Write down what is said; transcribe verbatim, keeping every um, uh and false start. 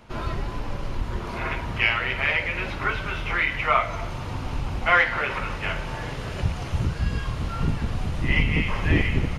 Gary Haig and his Christmas tree truck. Merry Christmas, Gary. E E C.